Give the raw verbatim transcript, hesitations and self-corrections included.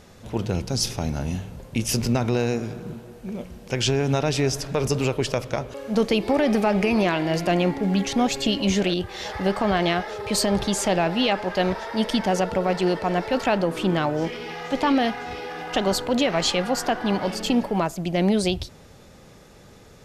Kurde, ale to jest fajna, nie? I co nagle... No, także na razie jest bardzo duża huśtawka. Do tej pory dwa genialne, zdaniem publiczności i jury, wykonania piosenki C'est la vie, a potem Nikita zaprowadziły pana Piotra do finału. Pytamy, czego spodziewa się w ostatnim odcinku Must Be The Music.